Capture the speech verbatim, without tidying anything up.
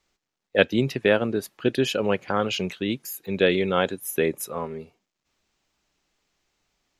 Er diente während des Britisch-Amerikanischen Kriegs in der United States Army.